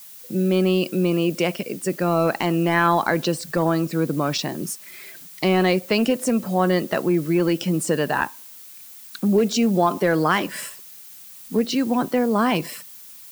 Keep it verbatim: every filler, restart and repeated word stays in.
many, many decades ago and now are just going through the motions. And I think it's important that we really consider that. Would you want their life? Would you want their life?